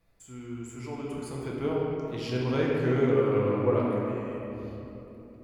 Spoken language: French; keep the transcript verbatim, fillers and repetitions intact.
Ce ce genre de truc, ça me fait peur et j'aimerais que, heu, voilà, que les